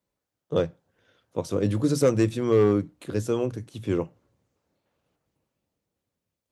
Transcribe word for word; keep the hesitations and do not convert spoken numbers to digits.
Ouais, forcément. Et du coup, ça, c'est un des films euh, que- récemment que t'as kiffé, genre.